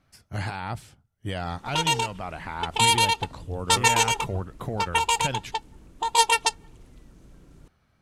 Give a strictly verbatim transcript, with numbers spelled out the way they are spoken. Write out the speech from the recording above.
A half? Yeah. I don't even know about a half. Maybe like the quarter. Yeah, quarter. Quarter. Kind of. Tr-